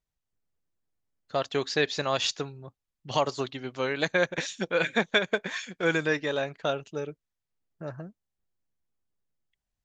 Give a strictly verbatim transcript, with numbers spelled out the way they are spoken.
Kart yoksa hepsini açtım mı? Barzo gibi böyle. Önüne gelen kartları. Aha.